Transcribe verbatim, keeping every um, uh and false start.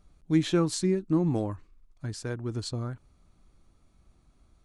"We shall see it no more," I said with a sigh.